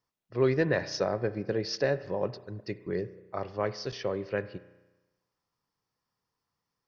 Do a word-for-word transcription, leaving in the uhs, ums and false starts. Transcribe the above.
Flwyddyn nesaf fe fydd yr Eisteddfod yn digwydd ar faes y Sioe Frenhinol.